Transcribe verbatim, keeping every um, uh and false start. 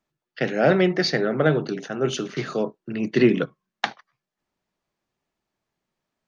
Generalmente se nombran utilizando el sufijo "nitrilo".